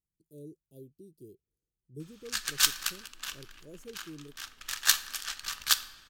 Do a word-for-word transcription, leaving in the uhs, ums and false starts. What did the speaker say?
L I T के digital प्रशिक्षण और कौशल केंद्र